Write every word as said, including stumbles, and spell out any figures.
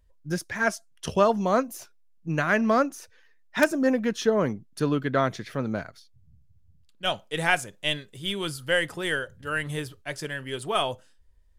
this past twelve months, nine months, hasn't been a good showing to Luka Doncic from the Mavs. No, it hasn't. And he was very clear during his exit interview as well.